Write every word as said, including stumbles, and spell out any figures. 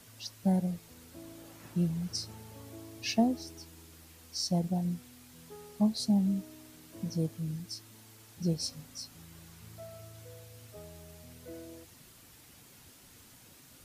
cztery, pięć, sześć, siedem, osiem, dziewięć, dziesięć.